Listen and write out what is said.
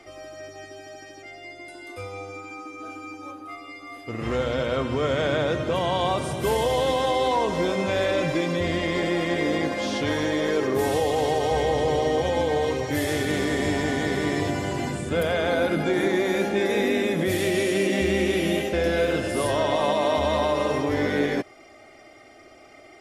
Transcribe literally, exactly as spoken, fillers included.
Реве та стогне Дніп широкий, сердитий вітер завив.